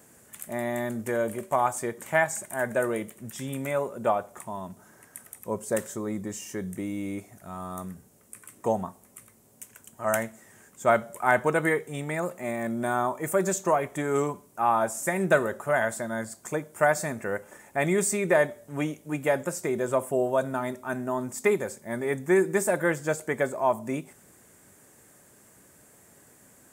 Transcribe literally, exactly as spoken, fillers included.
and uh, pass here test at the rate gmail dot com. Oops, actually this should be um, comma. All right, so I, I put up your email, and now if I just try to uh, send the request and I click press enter, and you see that we, we get the status of four one nine unknown status, and it, this, this occurs just because of the